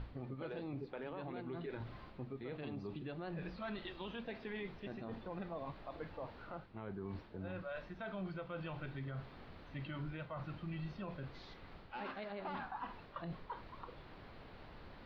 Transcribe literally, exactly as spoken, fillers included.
On peut pas faire une... C'est pas l'erreur, on a bloqué là. On peut pas faire une Spider-Man. Swan, ils ont juste activé l'électricité puis on est mort, hein. Rappelle-toi. Ah ouais, de ouf. Ouais, bah c'est ça qu'on vous a pas dit en fait, les gars. C'est que vous allez repartir tout nu d'ici en fait. Aïe, aïe, aïe, aïe.